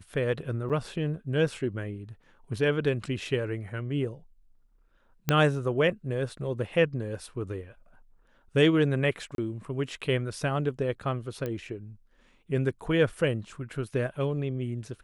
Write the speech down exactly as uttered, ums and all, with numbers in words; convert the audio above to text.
fed and the Russian nursery maid was evidently sharing her meal. Neither the wet nurse nor the head nurse were there. They were in the next room, from which came the sound of their conversation, in the queer French which was their only means of